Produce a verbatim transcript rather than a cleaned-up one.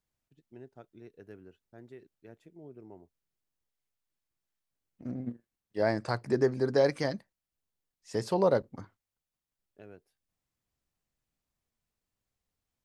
ritmini taklit edebilir. Sence gerçek mi uydurma mı? Hmm, Yani taklit edebilir derken ses olarak mı? Evet.